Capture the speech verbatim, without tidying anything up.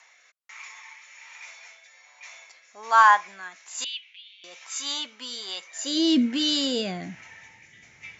Ладно, тебе, тебе, тебе.